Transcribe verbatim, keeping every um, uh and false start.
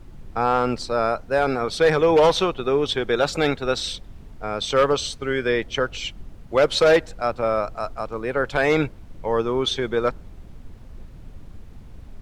And uh, then I'll say hello also to those who will be listening to this uh, service through the church website at a, at a later time, or those who will be li-